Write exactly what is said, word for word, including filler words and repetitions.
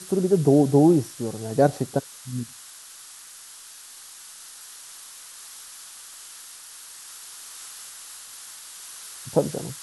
turu bir de Doğu, Doğu istiyorum ya gerçekten. Tabii canım.